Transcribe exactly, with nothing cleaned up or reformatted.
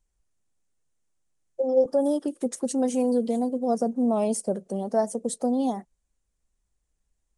तो ये तो नहीं है कि कुछ कुछ मशीन्स होती है ना कि बहुत ज्यादा नॉइस करती हैं, तो ऐसा कुछ तो नहीं है।